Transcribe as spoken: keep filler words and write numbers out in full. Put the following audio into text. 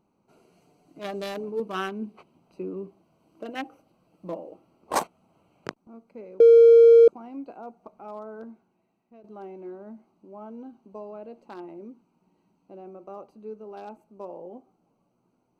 and then move on to the next bow. Okay, we climbed up our headliner one bow at a time, and I'm about to do the last bow.